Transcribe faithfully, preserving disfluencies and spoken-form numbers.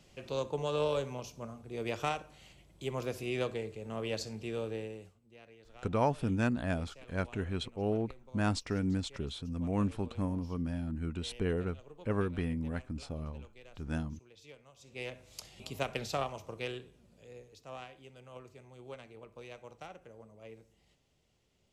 Todo cómodo, hemos bueno, querido viajar y hemos decidido que, que no había sentido de, de arriesgar. Godolphin then asked after his old master and mistress in the mournful tone of a man who despaired of ever being reconciled to them. Sí que quizá pensábamos, porque él eh, estaba yendo en una evolución muy buena, que igual podía cortar, pero bueno, va a ir